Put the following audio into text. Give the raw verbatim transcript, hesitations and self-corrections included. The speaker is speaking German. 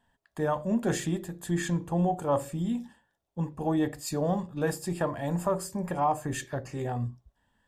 Der Unterschied zwischen Tomographie und Projektion lässt sich am einfachsten graphisch erklären.